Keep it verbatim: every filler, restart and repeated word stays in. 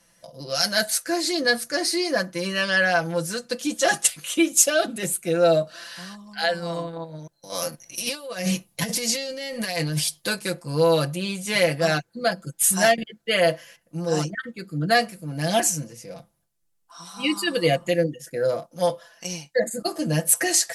うわ、懐かしい、懐かしいなんて言いながら、もうずっと聞いちゃって、聞いちゃうんですけど、ああの、要ははちじゅうねんだいのヒット曲を ディージェー あ、がはうまくつなげい、て、もうはい。何曲も何曲も流すんですよ。YouTube でやってああ、るんですけど、もええ。う、すごく懐かしく